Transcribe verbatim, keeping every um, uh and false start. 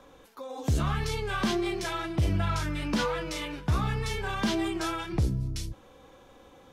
Goes on and on and on and on and on and on and on.